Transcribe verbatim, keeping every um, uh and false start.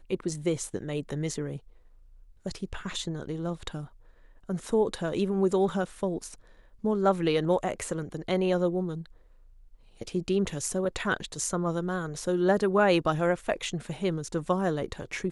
It was this that made the misery, that he passionately loved her, and thought her, even with all her faults, more lovely and more excellent than any other woman. Yet he deemed her so attached to some other man, so led away by her affection for him as to violate her true